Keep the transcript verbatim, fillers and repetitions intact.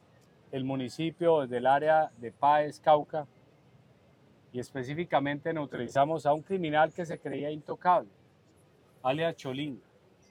el municipio, desde el área de Páez, Cauca, y específicamente neutralizamos a un criminal que se creía intocable, alias Cholín.